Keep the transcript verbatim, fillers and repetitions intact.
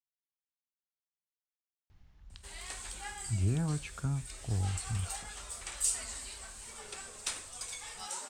Девочка в космос.